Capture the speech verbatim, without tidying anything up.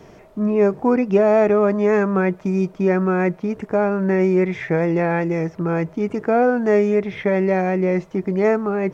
Niekur gero nematyti, matyt kalnai ir šalelės, matyt kalnai ir šalelės, tik nematyti.